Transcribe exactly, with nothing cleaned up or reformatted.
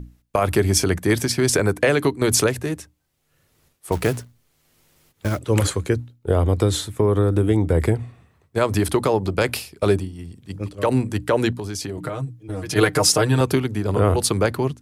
paar keer geselecteerd is geweest en het eigenlijk ook nooit slecht deed? Fouquet. Ja, Thomas Fouquet. Ja, maar dat is voor de wingback, hè? Ja, want die heeft ook al op de back... Allee, die, die, die, kan, die kan die positie ook aan. Ja. Beetje gelijk Kastanje natuurlijk, die dan ook plots een back wordt.